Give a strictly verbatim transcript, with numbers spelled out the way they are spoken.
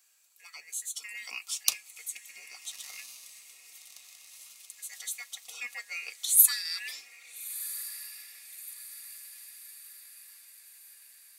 No, this is too much. It's too much time. So just have to cover that some.